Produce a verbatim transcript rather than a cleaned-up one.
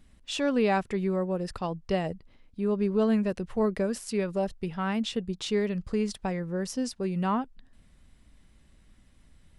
Surely after you are what is called dead, you will be willing that the poor ghosts you have left behind should be cheered and pleased by your verses, will you not?